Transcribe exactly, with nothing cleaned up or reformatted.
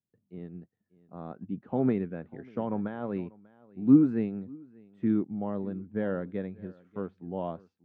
in uh, the co-main event here. Sean O'Malley losing to Marlon Vera, getting his first loss.